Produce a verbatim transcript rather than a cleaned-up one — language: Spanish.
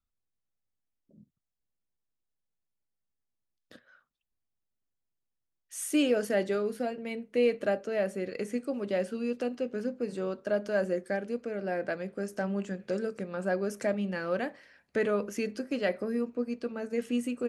Sí, o sea, yo usualmente trato de hacer, es que como ya he subido tanto de peso, pues yo trato de hacer cardio, pero la verdad me cuesta mucho, entonces lo que más hago es caminadora, pero siento que ya he cogido un poquito más de físico,